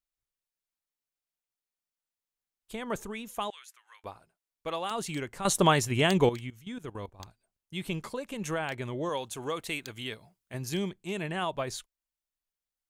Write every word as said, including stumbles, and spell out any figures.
Camera three follows the robot, but allows you to customize the angle you view the robot. You can click and drag in the world to rotate the view, and zoom in and out by